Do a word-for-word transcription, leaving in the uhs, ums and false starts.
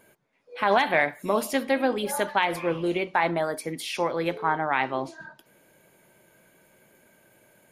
However, most of the relief supplies were looted by militants shortly upon arrival.